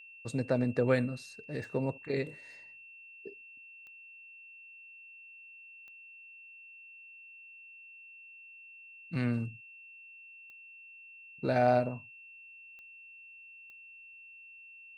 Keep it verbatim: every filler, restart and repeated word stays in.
los netamente buenos. Es como que mm, claro.